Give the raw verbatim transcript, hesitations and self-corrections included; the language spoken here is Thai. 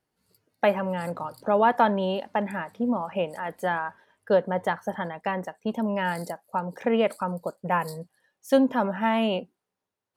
ไปทำงานก่อนเพราะว่าตอนนี้ปัญหาที่หมอเห็นอาจจะเกิดมาจากสถานการณ์จากที่ทำงานจากความเครียดความกดดันซึ่งทำให้